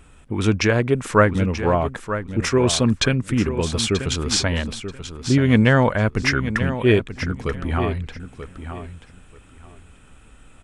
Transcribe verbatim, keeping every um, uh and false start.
It was a jagged fragment of rock which rose some ten feet above the surface of the sand, leaving a narrow aperture between it and the cliff behind.